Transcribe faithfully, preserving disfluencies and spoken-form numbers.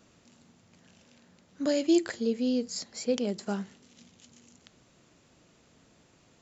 боевик ливиец серия два